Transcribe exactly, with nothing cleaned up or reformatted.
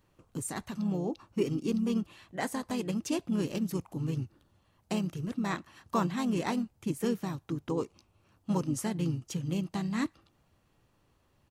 ở xã Thắng Mố, huyện Yên Minh đã ra tay đánh chết người em ruột của mình. Em thì mất mạng, còn hai người anh thì rơi vào tù tội. Một gia đình trở nên tan nát.